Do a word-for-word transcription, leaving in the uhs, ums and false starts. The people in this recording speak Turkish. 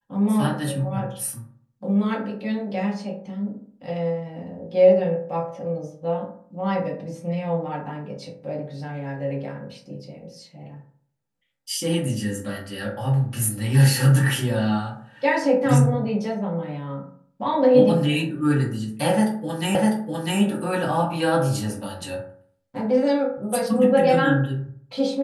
Ama Sen de çok bunlar haklısın. bunlar bir gün gerçekten eee, geri dönüp baktığımızda vay be biz ne yollardan geçip böyle güzel yerlere gelmiş diyeceğimiz şeyler. Şey diyeceğiz bence ya. Abi biz ne yaşadık ya? Gerçekten Biz bunu diyeceğiz ama ya. Vallahi o diyeceğiz. neydi öyle diyeceğiz. Evet o ne evet o neydi öyle abi ya diyeceğiz bence. Yani bizim Sonra başımıza bir gelen dönemdi.